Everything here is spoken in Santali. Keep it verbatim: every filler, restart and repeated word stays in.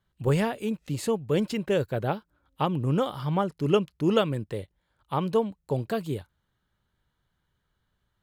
ᱵᱚᱭᱦᱟ, ᱤᱧ ᱛᱤᱥᱦᱚᱸ ᱵᱟᱹᱧ ᱪᱤᱱᱛᱟᱹ ᱟᱠᱟᱫᱟ ᱟᱢ ᱱᱩᱱᱟᱹᱜ ᱦᱟᱢᱟᱞ ᱛᱩᱞᱟᱹᱢ ᱛᱩᱞᱟ ᱢᱮᱱᱛᱮ ᱾ ᱟᱢ ᱫᱚᱢ ᱠᱚᱝᱠᱟ ᱜᱮᱭᱟ !